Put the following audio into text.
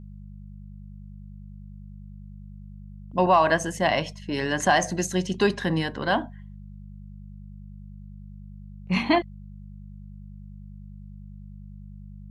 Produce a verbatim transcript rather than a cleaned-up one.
Oh wow, das ist ja echt viel. Das heißt, du bist richtig durchtrainiert, oder?